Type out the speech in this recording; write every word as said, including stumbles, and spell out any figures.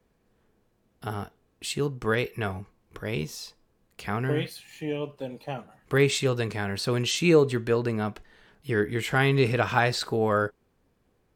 Uh, shield, brace, no, brace, counter. Brace, shield, then counter. Brace, shield, then counter. So in shield, you're building up, you're you're trying to hit a high score